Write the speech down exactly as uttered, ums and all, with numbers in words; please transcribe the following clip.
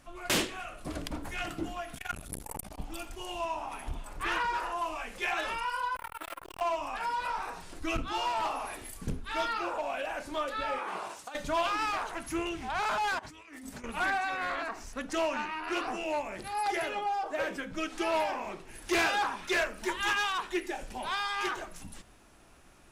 All right, get him! Get him, boy! Get him! Good boy! Good boy! Get him! Good boy! Good boy! Good boy! That's my baby! I told you! I told you! I told you! Good boy! Get him! That's a good dog! Get him! Get him! Get, get, get that paw! Get that!